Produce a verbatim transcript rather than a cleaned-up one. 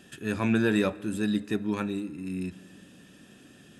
e, hamleler yaptı. Özellikle bu hani e,